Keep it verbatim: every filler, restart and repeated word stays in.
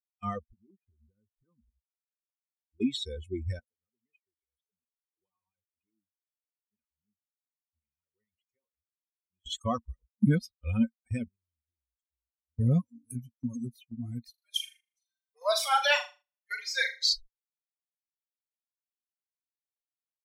Our producer does tell me. Lee says we have another mystery guest. Missus Carper. Yes. But I have. Well, if, well, that's right. Well, let's find out. thirty-six.